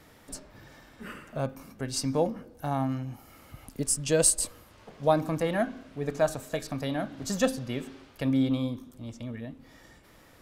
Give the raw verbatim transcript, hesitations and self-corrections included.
Uh, pretty simple. Um, it's just one container with a class of flex container, which is just a div. Can be any anything really.